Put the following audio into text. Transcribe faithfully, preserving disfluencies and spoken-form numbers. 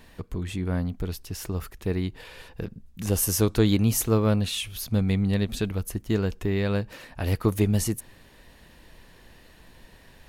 používání prostě slov, který zase jsou to jiný slova, než jsme my měli před dvaceti lety, ale, ale jako vymezit